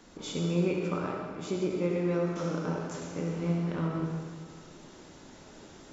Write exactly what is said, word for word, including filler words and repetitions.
she made it for art she did very well for her art and then um